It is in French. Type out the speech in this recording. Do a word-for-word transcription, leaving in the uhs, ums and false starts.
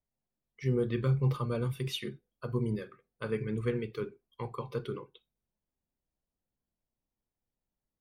Je me débats contre un mal infectieux, abominable, avec ma nouvelle méthode, encore tâtonnante.